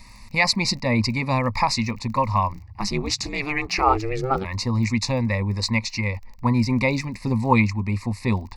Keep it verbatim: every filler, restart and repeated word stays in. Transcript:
He asked me today to give her a passage up to Godhavn, as he wished to leave her in charge of his mother until he's returned there with us next year, when his engagement for the voyage would be fulfilled.